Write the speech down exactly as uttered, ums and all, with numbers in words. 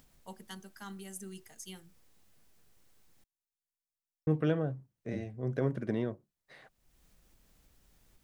o qué tanto cambias de ubicación. Un problema, eh, un tema entretenido.